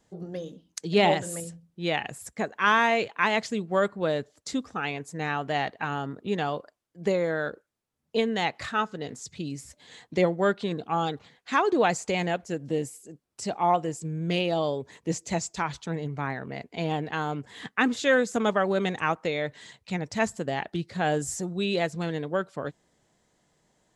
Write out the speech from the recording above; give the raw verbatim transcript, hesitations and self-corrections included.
Me. Yes. Me. Yes. Cause I, I actually work with two clients now that, um, you know, they're in that confidence piece. They're working on how do I stand up to this, to all this male, this testosterone environment. And um, I'm sure some of our women out there can attest to that, because we as women in the workforce